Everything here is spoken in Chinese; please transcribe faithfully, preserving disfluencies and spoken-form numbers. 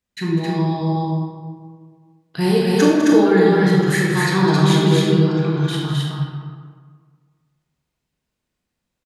什么？哎，中国人是不是发唱的是粤语歌唱的是吗？